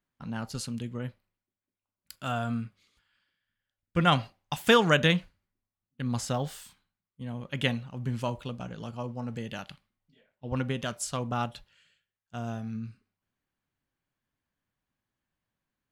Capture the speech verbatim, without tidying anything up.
now to some degree. Um, but no, I feel ready in myself. You know, again, I've been vocal about it. Like, I want to be a dad. Yeah. I want to be a dad so bad. Um,